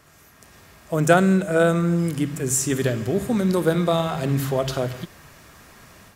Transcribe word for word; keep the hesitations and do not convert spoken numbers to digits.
Und dann ähm, gibt es hier wieder in Bochum im November einen Vortrag